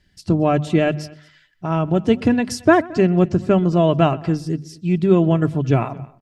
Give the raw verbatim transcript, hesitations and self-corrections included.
to watch yet uh, what they can expect and what the film is all about, because it's you do a wonderful job.